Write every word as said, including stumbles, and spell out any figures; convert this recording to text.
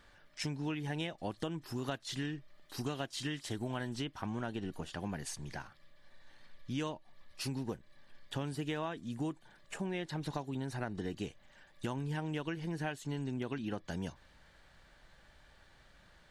중국을 향해 어떤 부가가치를, 부가가치를 제공하는지 반문하게 될 것이라고 말했습니다. 이어 중국은 전 세계와 이곳 총회에 참석하고 있는 사람들에게 영향력을 행사할 수 있는 능력을 잃었다며